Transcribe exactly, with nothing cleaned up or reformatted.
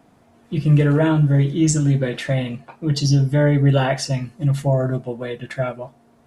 You can get around very easily by train, which is a very relaxing and affordable way to travel.